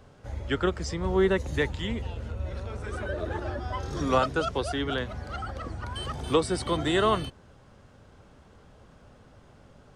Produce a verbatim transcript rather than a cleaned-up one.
Yo creo que sí me voy a ir de aquí lo antes posible. Los escondieron.